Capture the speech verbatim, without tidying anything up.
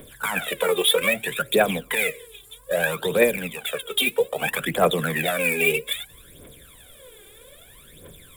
anzi paradossalmente sappiamo che eh, governi di un certo tipo, come è capitato negli anni